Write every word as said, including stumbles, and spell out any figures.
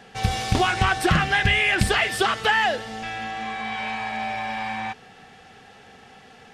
One more time, let me hear you say something.